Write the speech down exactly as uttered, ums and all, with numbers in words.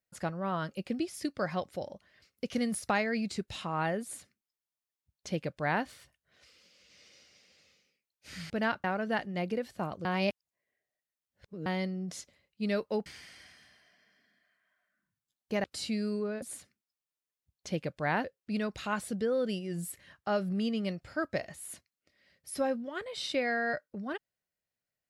what's gone wrong, it can be super helpful. It can inspire you to pause, take a breath, but not out of that negative thought. And, you know, open, get to take a breath, you know, possibilities of meaning and purpose. So I want to share one